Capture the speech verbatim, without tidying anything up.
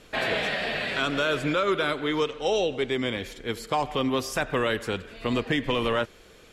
And there's no doubt we would all be diminished if Scotland was separated from the people of the rest.